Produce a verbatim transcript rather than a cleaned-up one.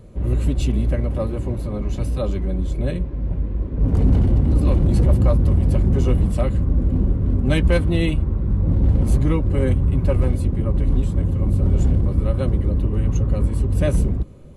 wychwycili tak naprawdę funkcjonariusze Straży Granicznej z lotniska w Katowicach, Pyrzowicach. Najpewniej z grupy interwencji pirotechnicznej, którą serdecznie pozdrawiam i gratuluję przy okazji sukcesu.